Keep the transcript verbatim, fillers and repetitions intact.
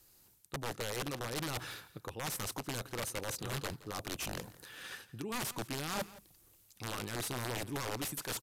To bola teda jedna, jedna ako hlasná skupina, ktorá sa vlastne o tom zapričinila. Druhá skupina, ja by som mohol druhá lobistická